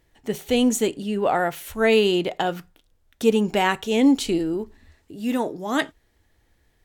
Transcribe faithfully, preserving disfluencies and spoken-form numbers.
the things that you are afraid of getting back into, you don't want.